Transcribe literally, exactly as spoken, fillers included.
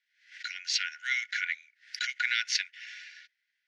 go on the side of the road cutting coconuts and